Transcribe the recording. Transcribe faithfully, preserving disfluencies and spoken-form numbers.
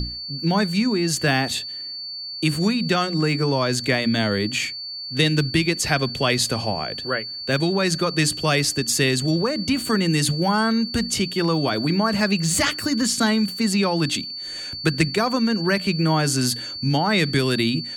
My view is that if we don't legalise gay marriage, then the bigots have a place to hide. Right. They've always got this place that says, well, we're different in this one particular way. We might have exactly the same physiology, but the government recognises my ability